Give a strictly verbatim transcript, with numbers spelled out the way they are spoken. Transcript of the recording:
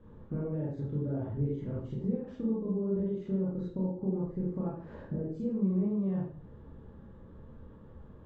отправляются туда вечером в четверг, чтобы поблагодарить членов исполкома ФИФА. Тем не менее,